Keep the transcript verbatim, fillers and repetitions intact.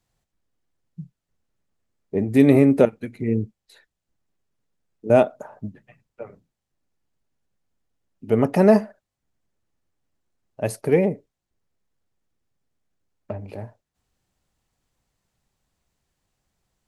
اديني هنت اديك هنت. لا. بمكنة. ايس كريم. لا.